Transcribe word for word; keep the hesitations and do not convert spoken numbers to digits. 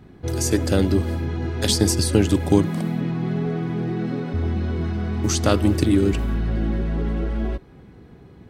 aceitando as sensações do corpo, o estado interior.